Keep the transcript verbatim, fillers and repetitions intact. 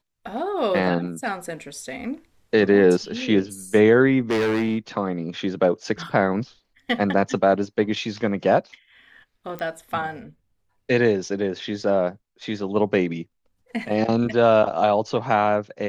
Oh, that And sounds interesting. it Oh, is. She is geez. very, very tiny. She's about six pounds, and that's about as big as she's gonna get. Oh, that's fun. It is. It is. She's a she's a little baby. And uh, I also have